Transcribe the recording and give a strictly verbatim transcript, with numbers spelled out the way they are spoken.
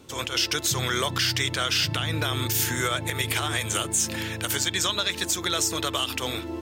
Zur Unterstützung Lokstädter Steindamm für M E K-Einsatz. Dafür sind die Sonderrechte zugelassen unter Beachtung